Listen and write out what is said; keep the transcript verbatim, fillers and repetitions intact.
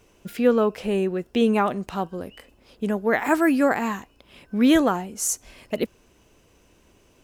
Feel okay with being out in public. You know, wherever you're at, realize that if